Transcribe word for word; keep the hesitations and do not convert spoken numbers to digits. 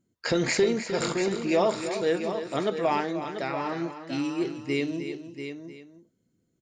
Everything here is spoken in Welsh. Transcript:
Cynllun cychwyn diolch llyfr yn y blaen dan i ddim ddim